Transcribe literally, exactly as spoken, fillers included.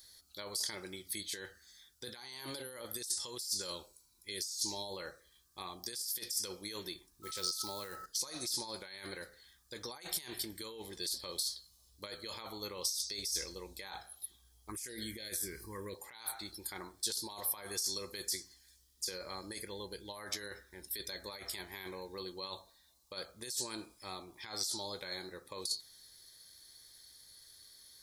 that was kind of a neat feature. The diameter of this post, though, is smaller. Um, this fits the Wieldy, which has a smaller, slightly smaller diameter. The GlideCam can go over this post, but you'll have a little space there, a little gap. I'm sure you guys who are real crafty can kind of just modify this a little bit to, to uh, make it a little bit larger and fit that GlideCam handle really well. But this one um, has a smaller diameter post.